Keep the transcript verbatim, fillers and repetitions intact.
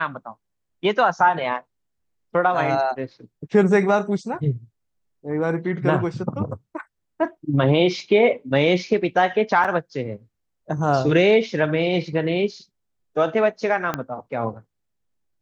नाम बताओ। ये तो आसान है यार, थोड़ा माइंड आ, फ्रेश। फिर से एक बार पूछना, एक बार रिपीट करो ना, क्वेश्चन तो। महेश के महेश के पिता के चार बच्चे हैं। हाँ। सुरेश, रमेश, गणेश। चौथे बच्चे का नाम बताओ क्या होगा।